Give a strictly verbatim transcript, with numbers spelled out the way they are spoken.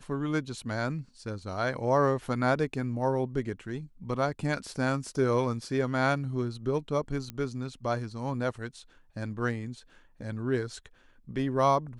for religious man, says I, or a fanatic in moral bigotry, but I can't stand still and see a man who has built up his business by his own efforts and brains and risk be robbed